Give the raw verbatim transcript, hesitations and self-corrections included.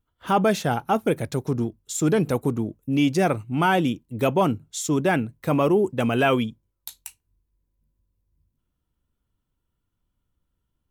Habasha, Afirka ta Kudu, Sudan ta Kudu, Nijar, Mali, Gabon, Sudan, Kamaru da Malawi.